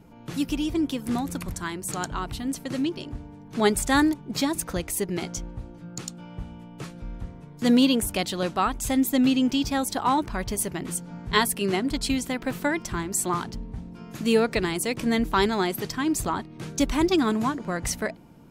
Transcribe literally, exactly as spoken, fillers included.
You could even give multiple time slot options for the meeting. Once done, just click Submit. The Meeting Scheduler bot sends the meeting details to all participants, asking them to choose their preferred time slot. The organizer can then finalize the time slot depending on what works for